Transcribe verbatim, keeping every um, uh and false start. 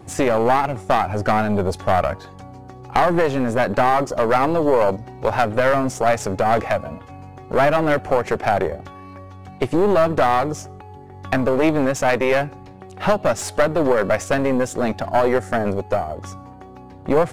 See, a lot of thought has gone into this product. Our vision is that dogs around the world will have their own slice of dog heaven, right on their porch or patio. If you love dogs and believe in this idea, help us spread the word by sending this link to all your friends with dogs. Your